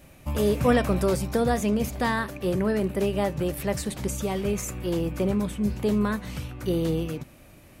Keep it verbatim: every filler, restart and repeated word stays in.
Eh, hola con todos y todas. En esta eh, nueva entrega de Flaxo Especiales eh, tenemos un tema eh,